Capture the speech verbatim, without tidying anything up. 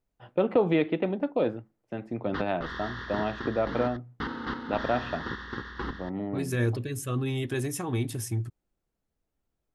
Pelo que eu vi aqui, tem muita coisa. cento e cinquenta reais, tá? Então acho que dá pra, dá pra achar. Pois Vamos. é, eu tô pensando em ir presencialmente, assim,